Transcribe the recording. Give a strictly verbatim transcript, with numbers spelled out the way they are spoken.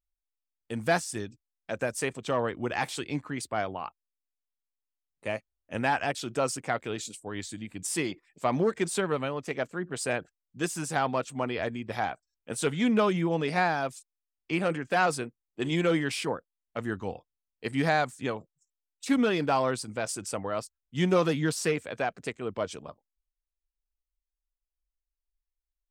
invested at that safe withdrawal rate would actually increase by a lot. Okay. And that actually does the calculations for you. So you can see if I'm more conservative, I only take out three percent, this is how much money I need to have. And so if you know you only have eight hundred thousand, then you know you're short of your goal. If you have, you know, two million dollars invested somewhere else, you know that you're safe at that particular budget level.